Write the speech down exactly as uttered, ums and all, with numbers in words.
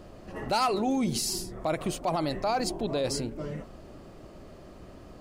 dar luz para que os parlamentares pudessem